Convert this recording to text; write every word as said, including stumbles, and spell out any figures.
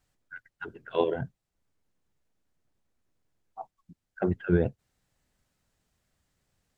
Tabii doğru. Tabii tabii.